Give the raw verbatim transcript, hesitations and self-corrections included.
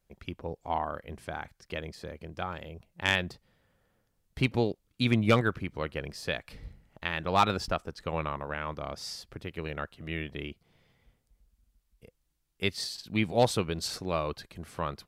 people are, in fact, getting sick and dying. And people, even younger people, are getting sick. And a lot of the stuff that's going on around us, particularly in our community, it's we've also been slow to confront